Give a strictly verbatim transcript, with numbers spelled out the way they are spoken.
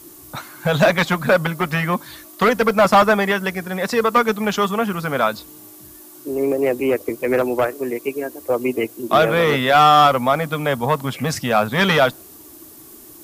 अल्लाह का शुक्र है बिल्कुल ठीक हूँ। थोड़ी तबीयत नासाज है मेरी आज, लेकिन इतनी नहीं। अच्छा ये बताओ कि तुमने शो सुना शुरू से मेरा आज? नहीं मैंने अभी एक्चुअली मेरा मोबाइल को लेके गया था तो अभी देख लिया। अरे यार मानी तुमने बहुत कुछ मिस किया आज, रियली आज